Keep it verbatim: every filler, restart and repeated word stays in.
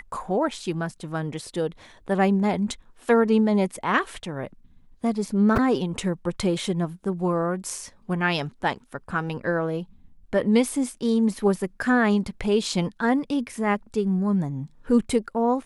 course you must have understood that I meant thirty minutes after it. That is my interpretation of the words when I am thanked for coming early. But Missus Eames was a kind, patient, unexacting woman who took all